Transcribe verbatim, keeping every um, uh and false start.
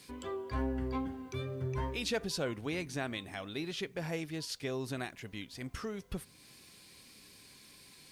Each episode, we examine how leadership behaviours, skills and attributes improve performance